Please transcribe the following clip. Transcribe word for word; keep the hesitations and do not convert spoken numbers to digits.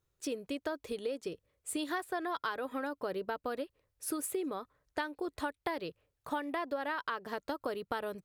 ଚିନ୍ତିତ ଥିଲେ ଯେ ସିଂହାସନ ଆରୋହଣ କରିବା ପରେ ସୁସୀମ ତାଙ୍କୁ ଥଟ୍ଟାରେ ଖଣ୍ଡା ଦ୍ୱାରା ଆଘାତ କରିପାରନ୍ତି ।